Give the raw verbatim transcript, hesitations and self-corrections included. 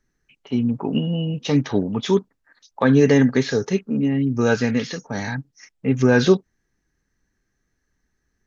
thì mình cũng tranh thủ một chút, coi như đây là một cái sở thích, ừ, vừa rèn luyện sức khỏe, vừa giúp